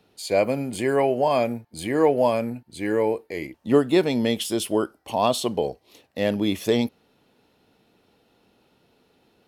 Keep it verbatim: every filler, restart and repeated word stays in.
seven zero one, zero one zero eight. Your giving makes this work possible, and we thank